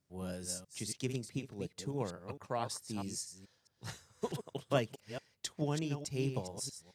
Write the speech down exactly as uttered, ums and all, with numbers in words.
was just giving people a tour across these like twenty tables